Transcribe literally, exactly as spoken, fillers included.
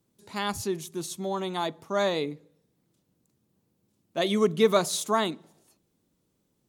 passage this morning, I pray that you would give us strength